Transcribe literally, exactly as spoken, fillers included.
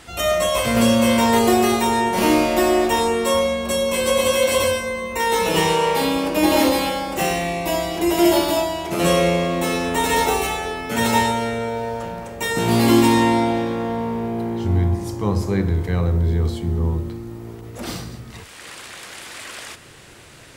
De faire la mesure suivante.